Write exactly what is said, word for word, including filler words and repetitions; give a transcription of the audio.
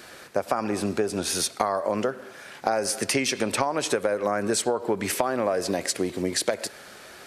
that families and businesses are under. As the Taoiseach and Taoiseach have outlined, this work will be finalised next week, and we expect